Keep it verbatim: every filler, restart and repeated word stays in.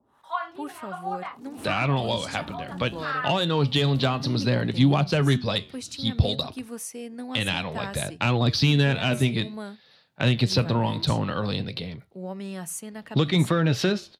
Por favor, não I don't know what happened there, but all I know is Jalen Johnson was there, and if you watch that replay, he pulled up, and I don't like that. I don't like seeing that. I think it, I think it set the wrong tone early in the game. Looking for an assist?